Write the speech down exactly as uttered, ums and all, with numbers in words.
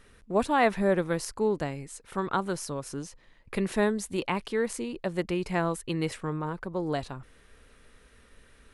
What I have heard of her school days from other sources confirms the accuracy of the details in this remarkable letter.